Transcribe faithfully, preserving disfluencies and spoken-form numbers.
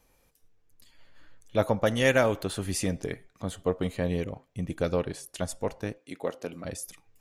La compañía era autosuficiente, con su propio ingeniero, indicadores, transporte y cuartel maestro.